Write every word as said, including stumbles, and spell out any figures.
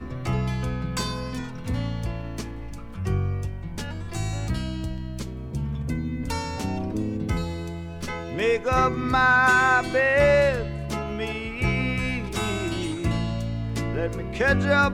Make up my bed for me. Let me catch up